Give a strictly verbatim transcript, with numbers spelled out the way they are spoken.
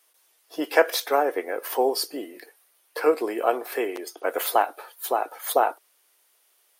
He kept driving at full speed, totally unfazed by the flap, flap, flap.